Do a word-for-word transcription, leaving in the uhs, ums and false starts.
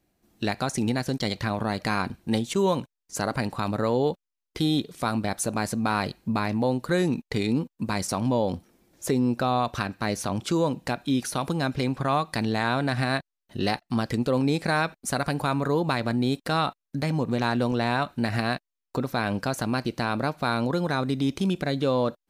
และก็สิ่งที่น่าสนใจจากทางรายการในช่วงสารพันความรู้ที่ฟังแบบสบายๆบ่ายโมงครึ่งถึงบ่ายสองโมงซึ่งก็ผ่านไปสองช่วงกับอีกสองผลงานเพลงเพราะกันแล้วนะฮะและมาถึงตรงนี้ครับสารพันความรู้บ่ายวันนี้ก็ได้หมดเวลาลงแล้วนะฮะคุณผู้ฟังก็สามารถติดตามรับฟังเรื่องราวดีๆที่มีประโยชน์